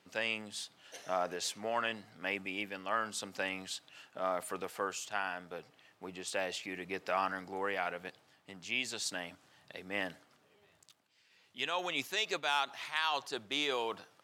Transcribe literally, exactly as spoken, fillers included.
things uh, this morning, maybe even learn some things uh, for the first time, but we just ask you to get the honor and glory out of it. In Jesus' name, amen. You know, when you think about how to build